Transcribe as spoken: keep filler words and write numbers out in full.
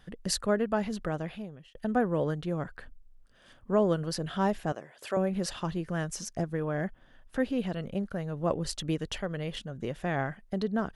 escorted by his brother Hamish and by Roland Yorke. Roland was in high feather, throwing his haughty glances everywhere, for he had an inkling of what was to be the termination of the affair, and did not